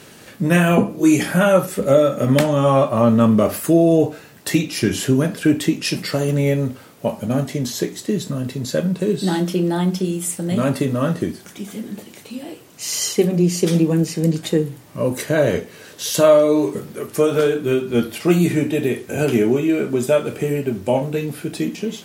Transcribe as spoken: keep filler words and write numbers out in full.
Now, we have uh, among our, our number four teachers who went through teacher training in, what, the nineteen sixties, nineteen seventies? nineteen nineties for me. nineteen nineties. fifty-seven, sixty-eight. seventy, seventy-one, seventy-two. Okay. So, for the, the, the three who did it earlier, were you? Was that the period of bonding for teachers?